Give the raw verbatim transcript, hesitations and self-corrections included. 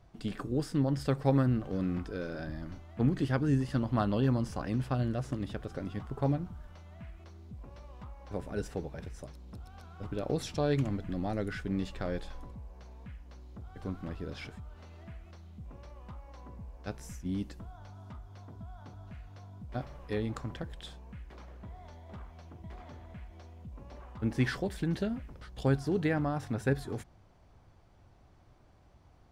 die großen Monster kommen und äh, vermutlich haben sie sich dann nochmal neue Monster einfallen lassen und ich habe das gar nicht mitbekommen. Aber auf alles vorbereitet sein. Also wieder aussteigen und mit normaler Geschwindigkeit erkunden wir hier das Schiff. Das sieht... Ja, Alien-Kontakt. Und die Schrotflinte streut so dermaßen, dass selbst auf